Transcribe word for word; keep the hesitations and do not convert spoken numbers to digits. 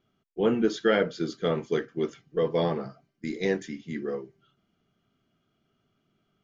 One describes his conflict with Ravana, the anti-hero.